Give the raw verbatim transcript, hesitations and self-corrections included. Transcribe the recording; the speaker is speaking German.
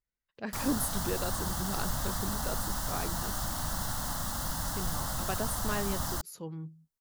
Da kannst du dir das in Ruhe angucken, wenn du dazu Fragen hast. Genau, aber das mal jetzt so zum